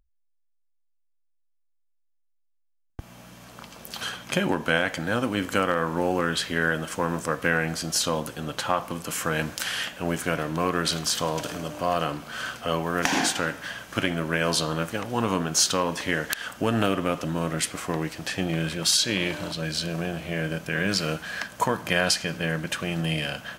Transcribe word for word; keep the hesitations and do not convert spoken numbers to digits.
Okay, we're back, and now that we've got our rollers here in the form of our bearings installed in the top of the frame, and we've got our motors installed in the bottom, uh, we're ready to start putting the rails on. I've got one of them installed here. One note about the motors before we continue is you'll see, as I zoom in here, that there is a cork gasket there between the uh,